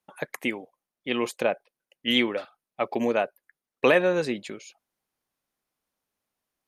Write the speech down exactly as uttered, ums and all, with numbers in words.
actiu, il·lustrat, lliure, acomodat, ple de desitjos.